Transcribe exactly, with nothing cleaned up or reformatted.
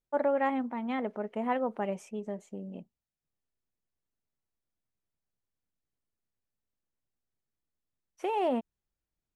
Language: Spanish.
Horror en pañales, porque es algo parecido así. Sí,